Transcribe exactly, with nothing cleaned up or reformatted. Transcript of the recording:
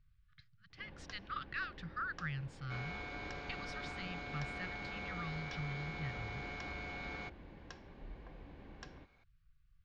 The text did not go to her grandson. It was received by seventeen-year-old Joel Hinton.